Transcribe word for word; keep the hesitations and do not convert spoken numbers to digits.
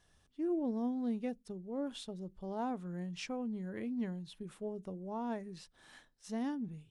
You will only get the worst of the palaver and show your ignorance before the wise Zambi.